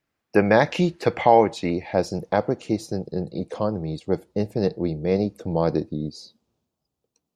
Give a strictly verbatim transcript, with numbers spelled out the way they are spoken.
The Mackey topology has an application in economies with infinitely many commodities.